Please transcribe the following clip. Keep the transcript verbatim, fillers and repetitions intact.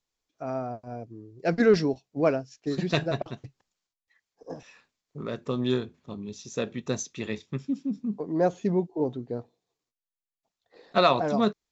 a, a vu le jour. Voilà, c'était juste une aparté. Bah, tant mieux, tant mieux, si ça a pu t'inspirer. Merci beaucoup en tout cas. Alors, Alors, dis-moi